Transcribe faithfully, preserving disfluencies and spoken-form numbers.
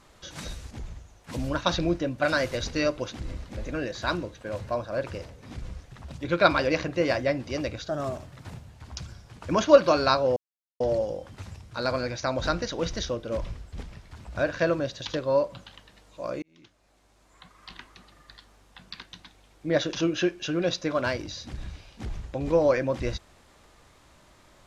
como una fase muy temprana de testeo, pues metieron el sandbox. Pero vamos a ver que... yo creo que la mayoría de gente ya, ya entiende que esto no... ¿Hemos vuelto al lago al lago en el que estábamos antes o este es otro? A ver, hello, me llegó. Joder. Mira, soy, soy, soy un estego nice. Pongo emotes